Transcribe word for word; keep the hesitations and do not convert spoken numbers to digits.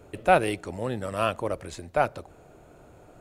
La metà dei comuni non ha ancora presentato